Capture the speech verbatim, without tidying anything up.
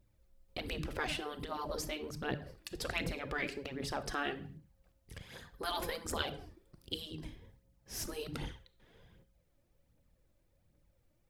and be professional and do all those things, but it's okay to take a break and give yourself time. Little things like eat, sleep,